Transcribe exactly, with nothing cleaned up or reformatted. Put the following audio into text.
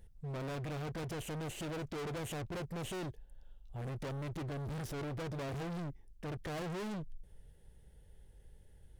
मला ग्राहकाच्या समस्येवर तोडगा सापडत नसेल आणि त्यांनी ती गंभीर स्वरूपात वाढवली तर काय होईल?